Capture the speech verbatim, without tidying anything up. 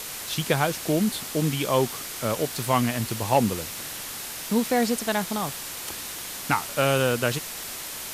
ziekenhuis komt om die ook uh, op te vangen en te behandelen. Hoe ver zitten we daar vanaf? Nou, uh, daar zit